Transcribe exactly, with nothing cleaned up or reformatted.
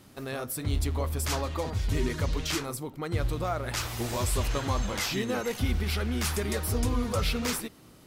Оцените кофе с молоком или капучино, звук монет, удары. У вас автомат бочина. Не надо кипиша, мистер, я целую ваши мысли.